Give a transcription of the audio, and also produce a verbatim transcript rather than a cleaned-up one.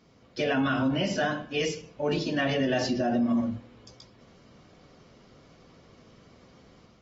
que la mahonesa es originaria de la ciudad de Mahón.